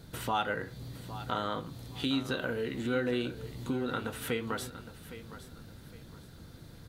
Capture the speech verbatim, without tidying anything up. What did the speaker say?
father. Um, he's a really good and famous